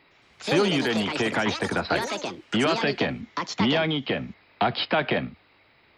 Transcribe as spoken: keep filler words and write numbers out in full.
強い揺れに警戒してください。岩手県、宮城県、秋田県、